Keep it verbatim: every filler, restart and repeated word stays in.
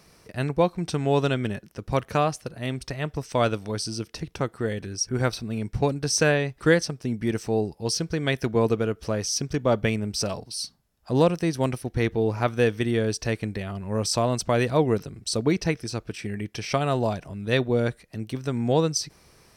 And welcome to More Than a Minute, the podcast that aims to amplify the voices of TikTok creators who have something important to say, create something beautiful, or simply make the world a better place simply by being themselves. A lot of these wonderful people have their videos taken down or are silenced by the algorithm, so we take this opportunity to shine a light on their work and give them more than six